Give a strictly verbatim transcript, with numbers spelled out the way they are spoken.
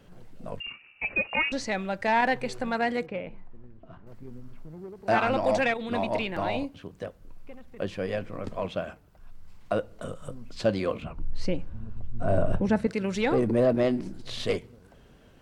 No. Us sembla que ara aquesta medalla què? Ara ah, la no, posareu en una no, vitrina, no, oi? No, escolteu, això ja és una cosa uh, uh, seriosa. Sí. Uh, Us ha fet il·lusió? Primerament, sí.